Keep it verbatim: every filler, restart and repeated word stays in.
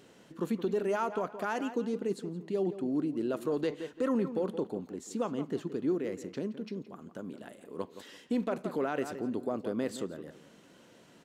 il profitto del reato a carico dei presunti autori della frode per un importo complessivamente superiore ai seicentocinquantamila euro. In particolare, secondo quanto emerso dalle